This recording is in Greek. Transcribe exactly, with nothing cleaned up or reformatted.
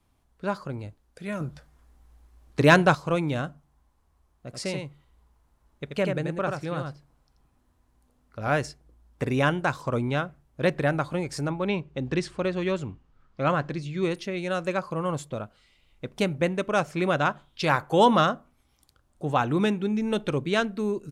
Πόσα χρόνια είναι? τριάντα. τριάντα χρόνια. Εντάξει. Έπιανε πέντε πρωταθλήματα. Καταλάβες. τριάντα χρόνια. Ρε τριάντα χρόνια και ξέρετε πονεί. Εν τρεις φορές ο γιος μου. Έκανα τρεις γιου έιτς και έγινα δέκα χρονών ως τώρα. Έπιανε πέντε πρωταθλήματα και ακόμα κουβαλούμε την νοοτροπία του